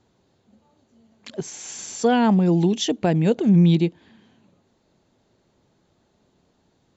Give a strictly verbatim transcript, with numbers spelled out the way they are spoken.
самый лучший помет в мире